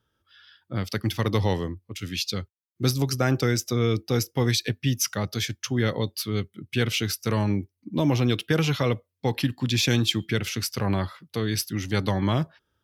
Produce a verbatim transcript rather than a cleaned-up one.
w takim twardochowym oczywiście. Bez dwóch zdań to jest, to jest powieść epicka, to się czuje od pierwszych stron, no może nie od pierwszych, ale po kilkudziesięciu pierwszych stronach to jest już wiadome.